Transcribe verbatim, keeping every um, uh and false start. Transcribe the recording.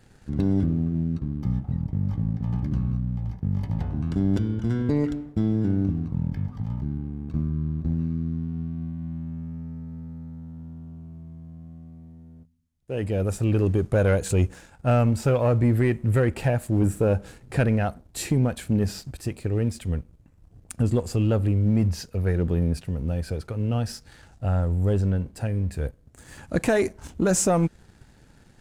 There you go, that's a little bit better actually. Um, so I'd be re very careful with uh, cutting out too much from this particular instrument. There's lots of lovely mids available in the instrument though, so it's got a nice uh, resonant tone to it. Okay, let's um,